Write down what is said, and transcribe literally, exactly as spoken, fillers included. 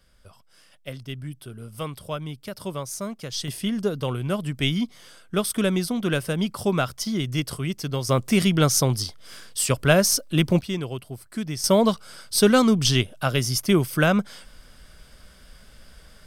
Elle débute le vingt-trois mai quatre-vingt-cinq à Sheffield, dans le nord du pays, lorsque la maison de la famille Cromarty est détruite dans un terrible incendie. Sur place, les pompiers ne retrouvent que des cendres. Seul un objet a résisté aux flammes,